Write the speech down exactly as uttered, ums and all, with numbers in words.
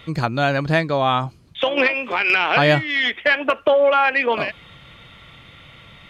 勤啊，有冇聽過啊？宋慶勤啊，係啊，聽得多啦呢個名。